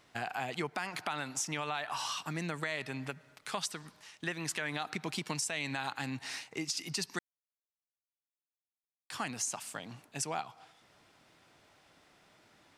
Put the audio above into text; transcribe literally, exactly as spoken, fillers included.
uh, your bank balance and you're like, oh, I'm in the red and the cost of living is going up. People keep on saying that, and it, it just brings kind of suffering as well.